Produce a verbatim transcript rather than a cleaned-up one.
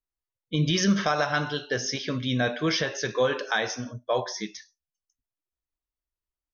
In diesem Falle handelt es sich um die Naturschätze Gold, Eisen und Bauxit.